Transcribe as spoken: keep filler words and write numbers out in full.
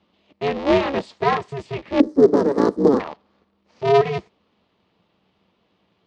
and ran as fast as he could for about a half mile. forty